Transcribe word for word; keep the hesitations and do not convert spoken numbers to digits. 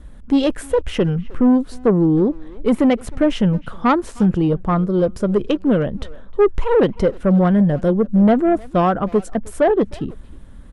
The exception proves the rule is an expression constantly upon the lips of the ignorant, who parrot it from one another with never a thought of its absurdity.